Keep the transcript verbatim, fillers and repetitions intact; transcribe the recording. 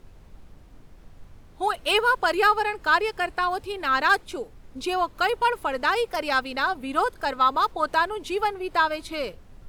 હું એવા પર્યાવરણ કાર્યકર્તાઓથી નારાજ છું જેઓ કંઈ પણ ફળદાયી કર્યા વિના વિરોધ કરવામાં પોતાનું જીવન વિતાવે છે.